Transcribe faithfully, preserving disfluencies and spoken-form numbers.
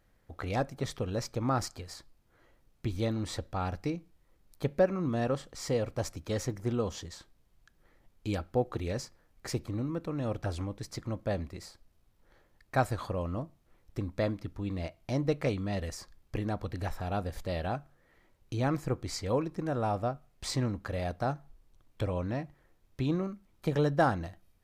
Οκριάτικες στολές και μάσκες. Πηγαίνουν σε πάρτι και παίρνουν μέρος σε εορταστικές εκδηλώσεις. Οι απόκριες ξεκινούν με τον εορτασμό της Τσικνοπέμπτης. Κάθε χρόνο, την Πέμπτη που είναι έντεκα ημέρες πριν από την Καθαρά Δευτέρα, οι άνθρωποι σε όλη την Ελλάδα ψήνουν κρέατα, τρώνε, πίνουν και γλεντάνε